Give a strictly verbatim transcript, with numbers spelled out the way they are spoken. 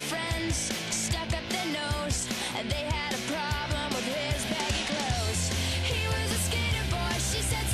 Friends stuck up their nose, and they had a problem with his baggy clothes. He was a skater boy, she said.